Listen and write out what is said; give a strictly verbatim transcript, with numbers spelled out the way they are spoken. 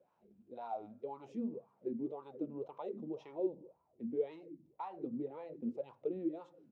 la evolución del puto interno en nuestro país, cómo llegó el P B I al dos mil veinte, en los años previos,